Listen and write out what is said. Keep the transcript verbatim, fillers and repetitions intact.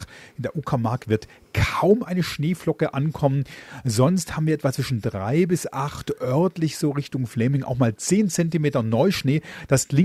In der Uckermark wird kaum eine Schneeflocke ankommen. Sonst haben wir etwa zwischen drei bis acht, örtlich so Richtung Fläming auch mal zehn Zentimeter Neuschnee. Das klingt